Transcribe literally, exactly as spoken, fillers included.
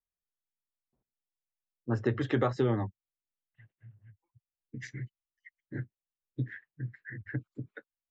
Ah, c'était plus que Barcelone, hein.